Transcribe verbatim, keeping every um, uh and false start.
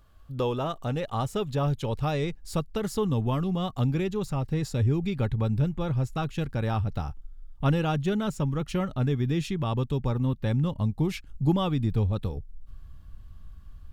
દૌલા અને આસફ જાહ ચોથાએ સત્તરસો નવ્વાણુંમાં અંગ્રેજો સાથે સહયોગી ગઠબંધન પર હસ્તાક્ષર કર્યા હતા અને રાજ્યના સંરક્ષણ અને વિદેશી બાબતો પરનો તેમનો અંકુશ ગુમાવી દીધો હતો.